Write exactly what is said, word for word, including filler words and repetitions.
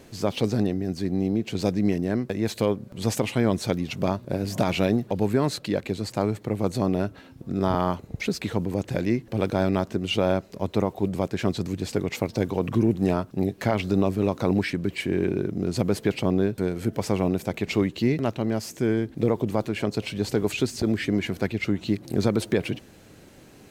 z zatrzadzeniem między innymi, czy zadymieniem. Jest to zastraszająca liczba zdarzeń. Obowiązki, jakie zostały wprowadzone na wszystkich obywateli, polegają na tym, że od roku dwa tysiące dwudziestego czwartego, od grudnia, każdy nowy lokal musi być zabezpieczony, wyposażony w takie czujki. Natomiast do roku dwa tysiące trzydziestego wszyscy musimy się w takie czujki zabezpieczyć.